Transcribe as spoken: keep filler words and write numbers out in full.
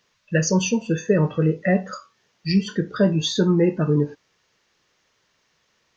L'ascension se fait entre les hêtres jusque près du sommet par une fente.